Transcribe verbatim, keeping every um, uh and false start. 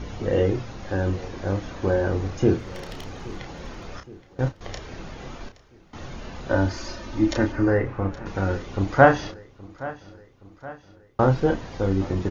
A times L squared over two. Yeah. As you calculate uh, compression, compression, compression, compression, so you can just